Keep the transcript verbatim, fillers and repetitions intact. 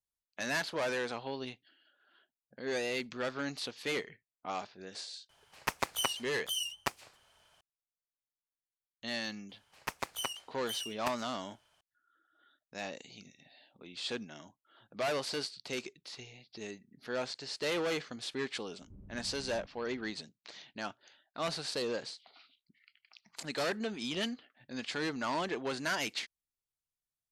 And that's why there's a holy, a reverence of fear off of this spirit. And of course, we all know that he, well, you should know. The Bible says to take to, to for us to stay away from spiritualism, and it says that for a reason. Now, I'll also say this: the Garden of Eden and the Tree of Knowledge, it was not a tree.